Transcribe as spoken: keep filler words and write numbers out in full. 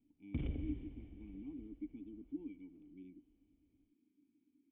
uh, need to talk to one another because they're deployed over there, meaning